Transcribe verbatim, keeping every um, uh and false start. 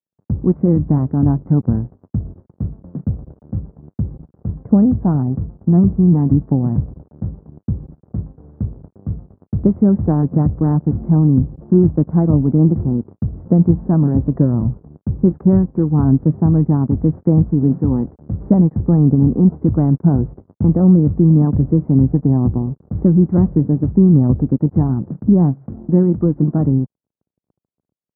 which aired back on October twenty-fifth, nineteen ninety-four. The show starred Zach Braff as Tony, who, as the title would indicate, spent his summer as a girl. His character wants a summer job at this fancy resort, Sen explained in an Instagram post, and only a female position is available, so he dresses as a female to get the job. Yes, very bosom buddy.